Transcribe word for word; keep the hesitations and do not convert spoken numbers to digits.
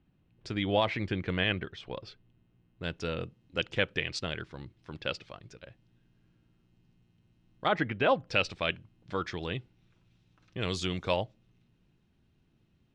to the Washington Commanders was that uh, that kept Dan Snyder from, from testifying today. Roger Goodell testified virtually, you know, Zoom call.